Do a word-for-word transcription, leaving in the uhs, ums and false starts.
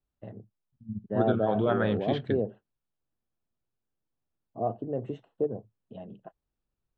يعني المفروض ده ده الموضوع ما يمشيش كده. وانفير. اه اكيد ما يمشيش كده يعني.